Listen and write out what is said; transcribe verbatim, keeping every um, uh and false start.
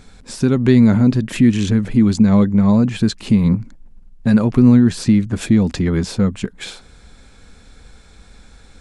Instead of being a hunted fugitive, he was now acknowledged as king and openly received the fealty of his subjects.